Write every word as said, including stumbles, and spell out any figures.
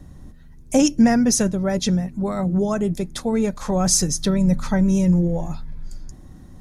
Eight members of the regiment were awarded Victoria Crosses during the Crimean War.